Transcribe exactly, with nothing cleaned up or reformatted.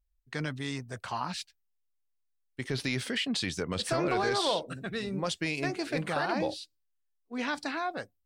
going to be the cost? Because the efficiencies that must it's come out of this I mean, must be in- incredible. It, guys. We have to have it.